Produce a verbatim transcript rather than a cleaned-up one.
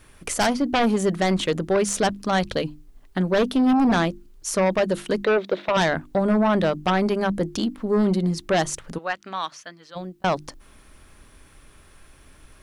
Excited by his adventure, the boy slept lightly, and waking in the night, saw by the flicker of the fire Onawandah binding up a deep wound in his breast with wet moss and his own belt.